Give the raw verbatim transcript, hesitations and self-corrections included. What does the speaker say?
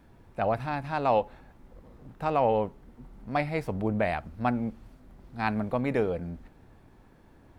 แต่ว่าถ้าถ้าเราถ้าเราไม่ให้สมบูรณ์แบบมันงานมันก็ไม่เดิน